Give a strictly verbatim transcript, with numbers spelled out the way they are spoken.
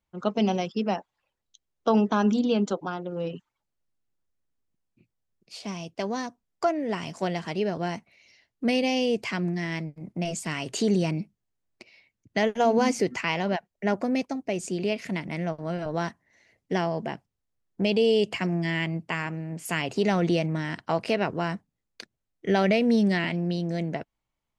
มันก็เป็นอะไรที่แบบตรงตามที่เรียนจบมาเลยใช่แต่ว่าก็หลายคนแหละค่ะที่แบบว่าไม่ได้ทำงานในสายที่เรียนแล้วเราว่าสุดท้ายเราแบบเราก็ไม่ต้องไปซีเรียสขนาดนั้นหรอกว่าแบบว่าเราแบบไม่ได้ทำงานตามสายที่เราเรียนมาเอาแค่แบบว่าเราได้มีงานมีเงินแบบ